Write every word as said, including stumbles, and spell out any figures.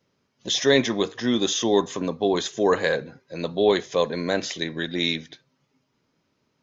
The stranger withdrew the sword from the boy's forehead, and the boy felt immensely relieved.